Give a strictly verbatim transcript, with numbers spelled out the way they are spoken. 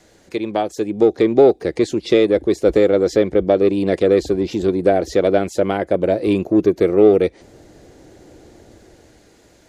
che rimbalza di bocca in bocca. Che succede a questa terra da sempre ballerina che adesso ha deciso di darsi alla danza macabra e incute terrore?